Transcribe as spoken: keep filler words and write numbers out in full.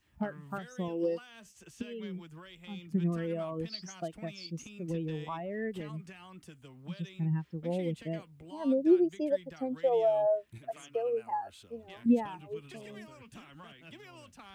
part and parcel with last segment with Ray Haynes. Entrepreneurial. It's just like that's just the way you're wired, and you just kind of have to roll with it. Yeah, maybe we see the potential of a skill we have. You know? Yeah. Just give me a little time, right? Give me a little time.